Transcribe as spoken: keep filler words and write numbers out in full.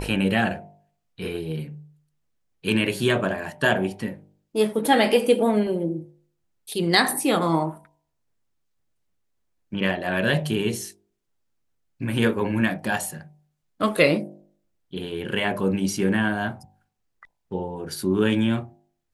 generar eh, energía para gastar, ¿viste? Y escúchame, ¿qué es tipo un gimnasio? Mira, la verdad es que es medio como una casa Ok. eh, reacondicionada por su dueño